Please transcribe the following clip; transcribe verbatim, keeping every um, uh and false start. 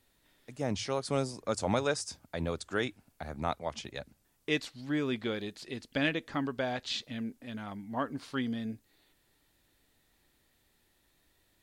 Again, Sherlock's one is it's on my list. I know it's great. I have not watched it yet. It's really good. It's it's Benedict Cumberbatch and and um, Martin Freeman.